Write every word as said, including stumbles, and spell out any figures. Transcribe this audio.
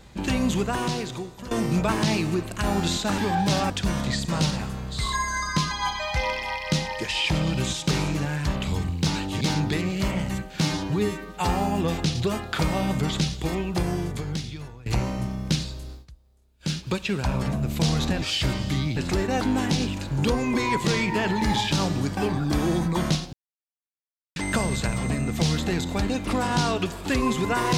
Things with eyes go floating by without a sign of toothy smiles. You should have stayed at home in bed with all of the covers pulled over your heads. But you're out in the forest and it should be it's late at night. Don't be afraid, at least shout with the low note. Cause out in the forest there's quite a crowd of things with eyes.